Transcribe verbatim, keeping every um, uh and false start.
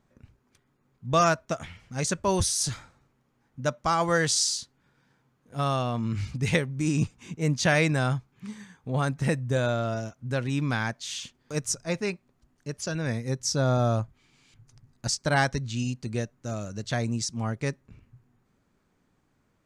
But uh, I suppose the powers um, there be in China wanted the the rematch. It's I think it's ano eh, it's uh, a strategy to get uh, the Chinese market.